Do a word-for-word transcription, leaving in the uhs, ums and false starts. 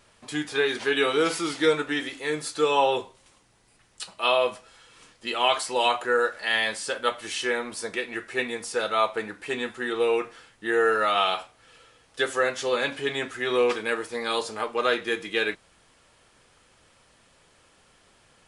To today's video, this is going to be the install of the aux locker and setting up your shims and getting your pinion set up and your pinion preload, your uh, differential and pinion preload and everything else, and how, what I did to get it.